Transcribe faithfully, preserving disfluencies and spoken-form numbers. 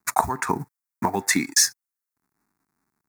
of Corto Maltese.